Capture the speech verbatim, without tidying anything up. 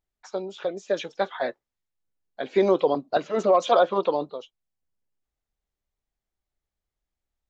احسن نسخه لميسي انا شفتها في حياتي ألفين وتمنتاشر ألفين وسبعتاشر ألفين وتمنتاشر.